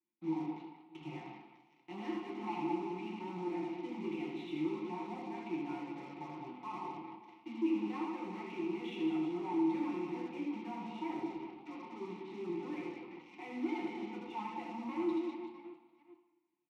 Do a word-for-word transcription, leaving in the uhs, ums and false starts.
won't care. And that's the problem with people who have sinned against you that won't recognize their present problem. You see, without the recognition of wrongdoing, there is no hope for who's to agree. And this is the part that most